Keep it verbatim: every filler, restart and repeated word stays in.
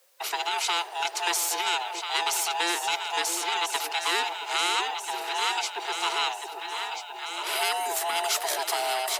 מפקדים שמתמסרים למשימות, מתמסרים לתפקידים, הם ובני משפחותיהם. הם ובני משפחותיהם.